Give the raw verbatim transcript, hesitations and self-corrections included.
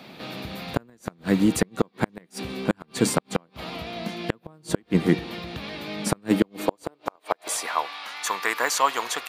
但係神係以整個 Panax 去行出十災。有關水變血，神係用火山爆發嘅時候，從地底所湧出嘅